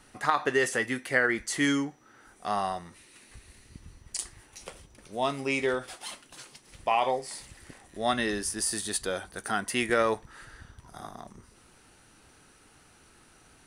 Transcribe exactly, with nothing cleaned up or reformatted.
On top of this, I do carry two um, one liter bottles. One is, this is just a, the Contigo um,